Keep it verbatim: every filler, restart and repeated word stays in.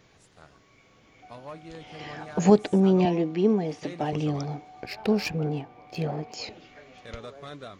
Вот у меня любимая заболела. Что же мне делать?